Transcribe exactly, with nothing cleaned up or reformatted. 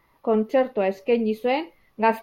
kontzertua eskaini zuen